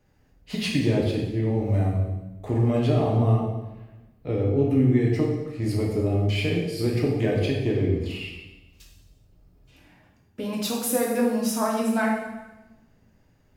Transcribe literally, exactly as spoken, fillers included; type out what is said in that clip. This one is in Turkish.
hiçbir gerçekliği olmayan, kurmaca ama e, o duyguya çok hizmet eden bir şey size çok gerçek gelebilir. Beni çok sevdi Musa İzler.